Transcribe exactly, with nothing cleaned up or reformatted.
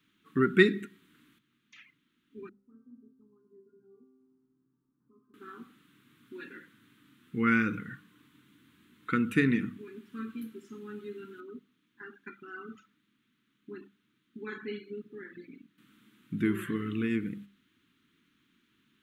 Repeat. What's something to someone you don't know? Talk about weather. Weather. Continue. When talking to someone you don't know, ask about what, what they do for a living. Do for a living.